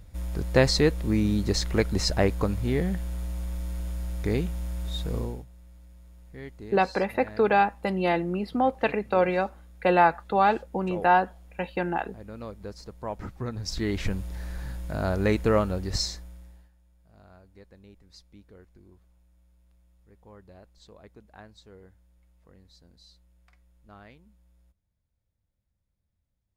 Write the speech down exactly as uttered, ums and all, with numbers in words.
To test it, we just click this icon here. Okay, so here it is. La prefectura tenía el mismo territorio que la actual unidad oh, regional. I don't know if that's the proper pronunciation. Uh, later on, I'll just uh, get a native speaker to record that, so I could answer, for instance, nine